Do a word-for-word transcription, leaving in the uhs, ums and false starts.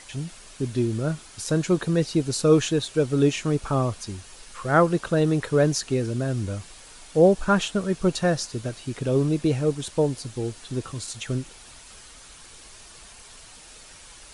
the Duma, the Central Committee of the Socialist Revolutionary Party, proudly claiming Kerensky as a member, all passionately protested that he could only be held responsible to the constituent